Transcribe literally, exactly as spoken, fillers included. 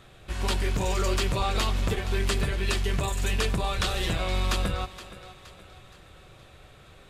Polo di vaga, triple che triple che va bene in palla, yeah.